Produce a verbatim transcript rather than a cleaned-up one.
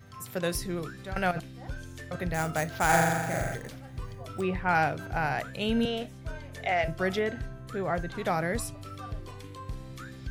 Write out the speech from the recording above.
For those who don't know, it's broken down by five characters. We have uh, Amy and Bridget, who are the two daughters.